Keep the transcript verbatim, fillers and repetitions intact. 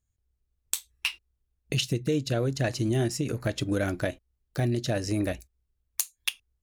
Ekiteeteeyi kyawe kya kinyaatsi okakigura nkahe kandi nekya zingahe?